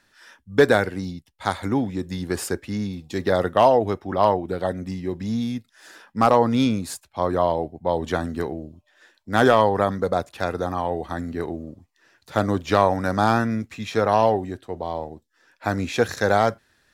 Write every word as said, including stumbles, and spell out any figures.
بدرید پهلوی دیو سپید، جگرگاه پولاد قندی و بید. مرا نیست پایاب با جنگ او، نیارم به بد کردن آهنگ او. تن و جان من پیش رای تو باد، همیشه خرد